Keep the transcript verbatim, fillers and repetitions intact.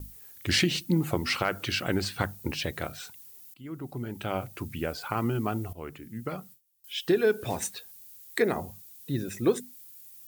Geschichten vom Schreibtisch eines Faktencheckers. Geodokumentar Tobias Hamelmann heute über Stille Post. Genau, dieses Lust